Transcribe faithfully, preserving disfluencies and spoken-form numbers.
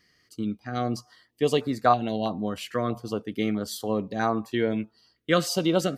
fifteen pounds. Feels like he's gotten a lot more strong. Feels like the game has slowed down to him. He also said he doesn't